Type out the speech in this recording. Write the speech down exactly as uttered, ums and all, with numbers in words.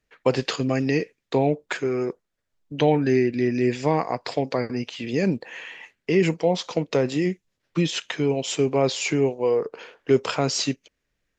va être miné donc euh, dans les, les, les vingt à trente années qui viennent. Et je pense, comme tu as dit, puisqu'on se base sur euh, le principe